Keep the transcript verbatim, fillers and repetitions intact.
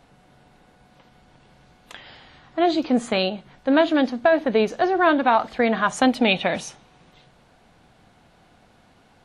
And as you can see, the measurement of both of these is around about three and a half centimetres.